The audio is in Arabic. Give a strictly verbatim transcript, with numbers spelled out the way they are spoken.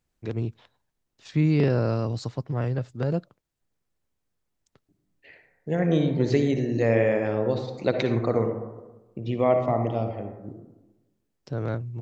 جميل. في آه، وصفات معينة في بالك؟ يعني زي ال- وصفة الأكل المكرونة دي بعرف أعملها حلو. تمام.